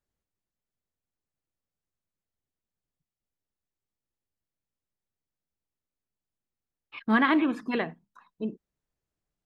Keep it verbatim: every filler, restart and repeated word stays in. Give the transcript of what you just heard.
ما انا عندي مشكله.